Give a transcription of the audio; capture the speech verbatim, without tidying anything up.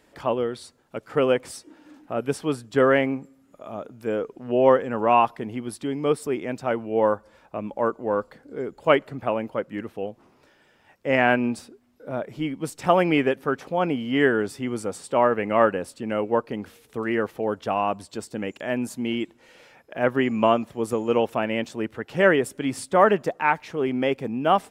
colors, acrylics. Uh, this was during uh, the war in Iraq, and he was doing mostly anti-war um, artwork, uh, quite compelling, quite beautiful. And uh, he was telling me that for twenty years he was a starving artist, you know, working three or four jobs just to make ends meet. Every month was a little financially precarious, but he started to actually make enough